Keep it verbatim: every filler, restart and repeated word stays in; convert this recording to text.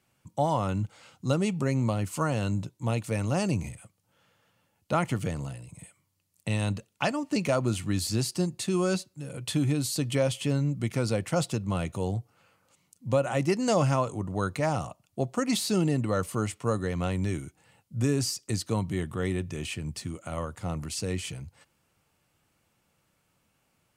on, let me bring my friend Mike Van Lanningham, Doctor Van Lanningham. And I don't think I was resistant to us, to his suggestion because I trusted Michael, but I didn't know how it would work out. Well, pretty soon into our first program, I knew this is going to be a great addition to our conversation.